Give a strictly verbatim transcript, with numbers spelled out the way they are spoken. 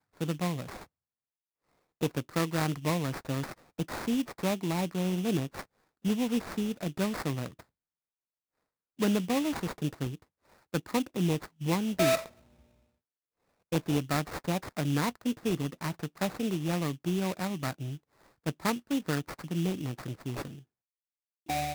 for the bolus. If the programmed bolus dose exceeds drug library limits, you will receive a dose alert. When the bolus is complete, the pump emits one beep. If the above steps are not completed after pressing the yellow B O L button, the pump reverts to the maintenance infusion.